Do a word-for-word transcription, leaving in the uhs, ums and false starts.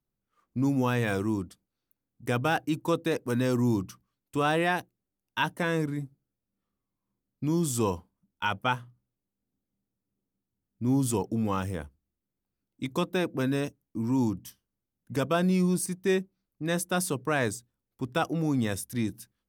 n'Ụmụahịa Road, gaba Ikotọ Ekpene Road, tụgharịa aka nri n'ụzọ Aba n'ụzọ Ụmụahịa. Ikotọ Ekpene Road, gaba n'ihu site Nesta Surprise pụta Umunya Street,